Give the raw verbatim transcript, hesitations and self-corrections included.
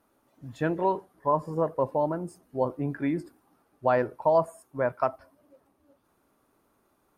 General processor performance was increased, while costs were cut.